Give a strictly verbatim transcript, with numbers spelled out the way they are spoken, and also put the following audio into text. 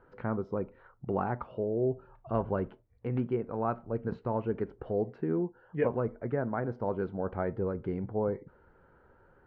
kind of this like black hole of like indie games, a lot like nostalgia gets pulled to. Yep. But like again, my nostalgia is more tied to like Game Boy.